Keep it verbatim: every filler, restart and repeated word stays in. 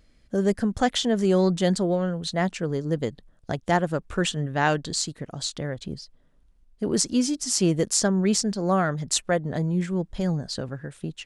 though the complexion of the old gentlewoman was naturally livid, like that of a person vowed to secret austerities. It was easy to see that some recent alarm had spread an unusual paleness over her features.